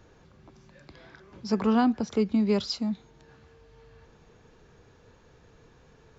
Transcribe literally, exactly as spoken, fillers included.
загружаем последнюю версию